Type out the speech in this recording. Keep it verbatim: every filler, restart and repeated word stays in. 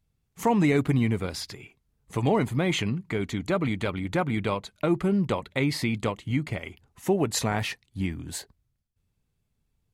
from the Open University. For more information, go to www.open.ac.uk forward slash use.